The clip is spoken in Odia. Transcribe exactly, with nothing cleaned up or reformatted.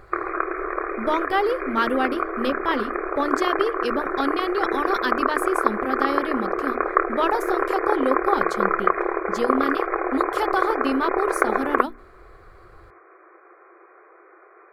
ବଙ୍ଗାଳୀ, ମାରୱାଡ଼ି, ନେପାଳୀ, ପଞ୍ଜାବୀ ଏବଂ ଅନ୍ୟାନ୍ୟ ଅଣ-ଆଦିବାସୀ ସମ୍ପ୍ରଦାୟରେ ମଧ୍ୟ ବଡ଼ ସଂଖ୍ୟକ ଲୋକ ଅଛନ୍ତି, ଯେଉଁମାନେ ମୁଖ୍ୟତଃ ଦିମାପୁର ସହରର